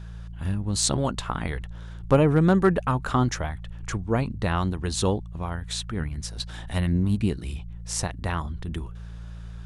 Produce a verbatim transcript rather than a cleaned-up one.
I was somewhat tired, but I remembered our contract to write down the result of our experiences and immediately sat down to do it.